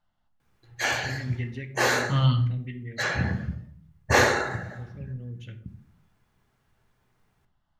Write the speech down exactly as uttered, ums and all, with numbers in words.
Tam gelecek mi? Hmm. Tam bilmiyorum. Bakalım ne olacak.